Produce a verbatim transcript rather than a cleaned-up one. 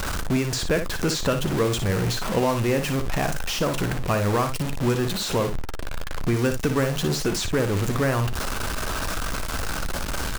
We inspect the stunted rosemaries along the edge of a path sheltered by a rocky, wooded slope. We lift the branches that spread over the ground.